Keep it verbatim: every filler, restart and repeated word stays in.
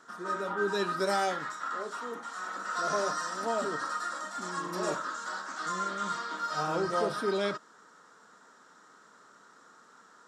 Sve da budeš zdrav. A uko si lep.